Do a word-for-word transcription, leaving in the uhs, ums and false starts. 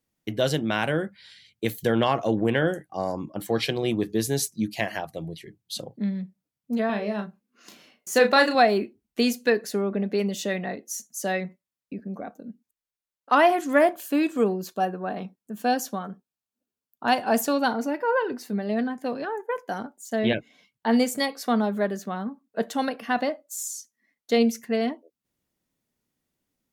It doesn't matter if they're not a winner. Um, unfortunately, with business, you can't have them with you. So mm. yeah, yeah. So by the way, these books are all going to be in the show notes, so you can grab them. I had read Food Rules, by the way, the first one. I, I saw that. I was like, oh, that looks familiar. And I thought, yeah, I've read that. So, yeah. And this next one I've read as well. Atomic Habits, James Clear.